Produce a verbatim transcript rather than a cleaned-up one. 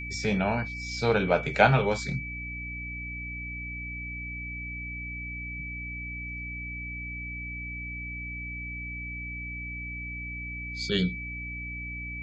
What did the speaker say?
Sí, ¿no? Es sobre el Vaticano, algo así. Sí.